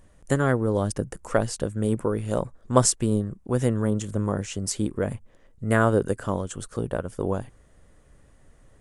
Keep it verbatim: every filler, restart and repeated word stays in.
Then I realized that the crest of Maybury Hill must be in, within range of the Martian's heat ray, now that the college was cleared out of the way.